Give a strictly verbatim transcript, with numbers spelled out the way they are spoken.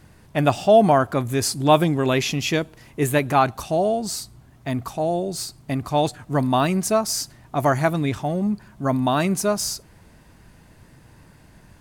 And the hallmark of this loving relationship is that God calls and calls and calls, reminds us of our heavenly home, reminds us